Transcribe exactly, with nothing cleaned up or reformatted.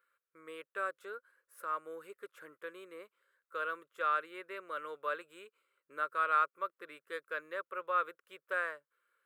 Meta च सामूहिक छंटनी ने कर्मचारियें दे मनोबल गी नकारात्मक तरीके कन्नै प्रभावत कीता ऐ।